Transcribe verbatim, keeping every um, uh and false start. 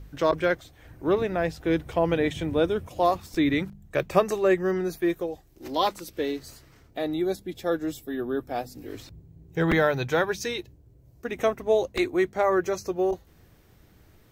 job jacks. Really nice, good combination. Leather cloth seating. Got tons of leg room in this vehicle, lots of space, and U S B chargers for your rear passengers. Here we are in the driver's seat. Pretty comfortable, eight way power adjustable.